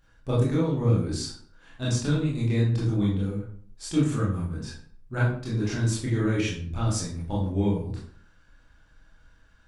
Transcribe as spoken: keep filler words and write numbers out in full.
But the girl rose, and turning again to the window, stood for a moment, wrapped in the transfiguration passing upon the world.